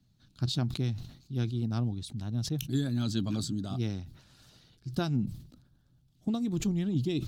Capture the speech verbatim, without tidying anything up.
같이 함께 이야기 나눠보겠습니다. 안녕하세요. 예, 안녕하세요. 반갑습니다. 예, 일단 홍남기 부총리는 이게